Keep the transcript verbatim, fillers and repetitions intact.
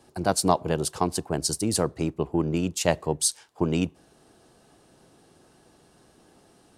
And that's not without its consequences. These are people who need checkups, who need